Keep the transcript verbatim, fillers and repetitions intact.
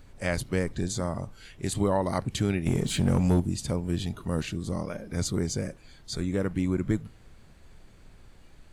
aspect is uh is where all the opportunity is, you know, movies, television, commercials, all that. That's where it's at. So you got to be with a big